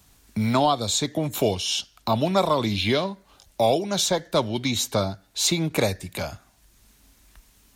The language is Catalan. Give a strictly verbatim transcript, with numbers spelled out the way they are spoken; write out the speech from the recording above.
No ha de ser confós amb una religió o una secta budista sincrètica.